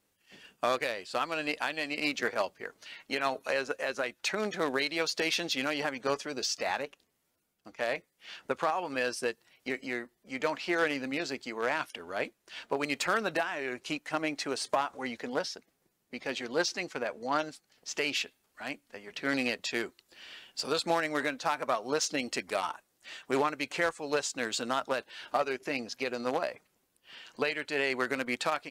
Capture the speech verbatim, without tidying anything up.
Okay, so I'm gonna need I'm gonna need your help here. You know, as as I tune to radio stations, you know, you have to go through the static. Okay, the problem is that you you you don't hear any of the music you were after, right? But when you turn the dial, you keep coming to a spot where you can listen, because you're listening for that one station, right? That you're tuning it to. So this morning we're going to talk about listening to God. We want to be careful listeners and not let other things get in the way. Later today we're going to be talking